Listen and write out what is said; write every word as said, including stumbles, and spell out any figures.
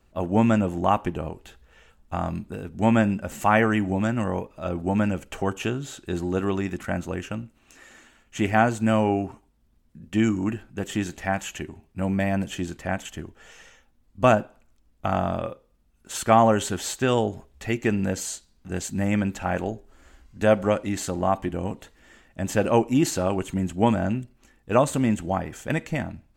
a woman of lapidot. Um, a woman, a fiery woman, or a woman of torches is literally the translation. She has no dude that she's attached to, no man that she's attached to. But uh, scholars have still taken this this name and title, Deborah Isa Lapidot, and said, oh, Isa, which means woman, it also means wife, and it can.